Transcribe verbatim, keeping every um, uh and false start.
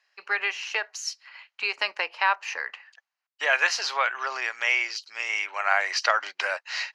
British ships do you think they captured? Yeah, this is what really amazed me when I started to